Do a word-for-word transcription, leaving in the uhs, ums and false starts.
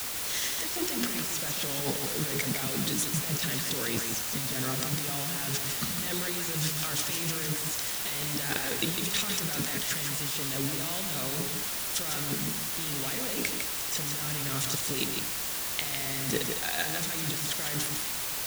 There's something pretty special, Rick, about just bedtime stories in general. We all have memories of our favorites, and uh, you talked about that transition that we all know from being wide awake to nodding off to sleep. And I love how you described